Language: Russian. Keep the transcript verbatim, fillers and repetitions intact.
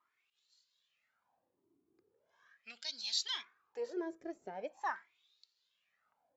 Ну, конечно. Ты же у нас красавица.